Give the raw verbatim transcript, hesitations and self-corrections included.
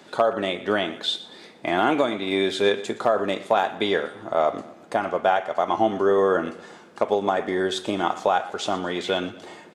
carbonate drinks. And I'm going to use it to carbonate flat beer, um, kind of a backup. I'm a home brewer and a couple of my beers came out flat for some reason.